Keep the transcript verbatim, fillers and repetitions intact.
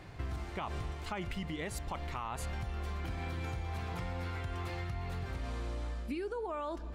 กับ Thai พี บี เอส Podcast View the world